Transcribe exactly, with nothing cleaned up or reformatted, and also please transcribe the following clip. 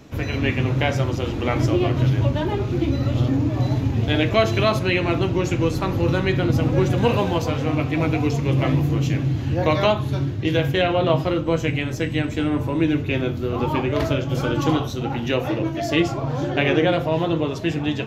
فكر میکنم که کسی مثلا بلند سودا کنه. یعنی کاش کلاس میگه مردم گوشت گوسفند خورده میتونستم گوشت مرغ ما سرش با قیمت گوشت گوسفند بفروشیم. کاکا این دفعه اول آخرت باشه که نسه که همشیران فهمیدم که این دفعه دیگه سرش دو سال چهل دو سال پنجاه فروخت سیست. اگر دیگر فهمیدم باز پیشم دیگه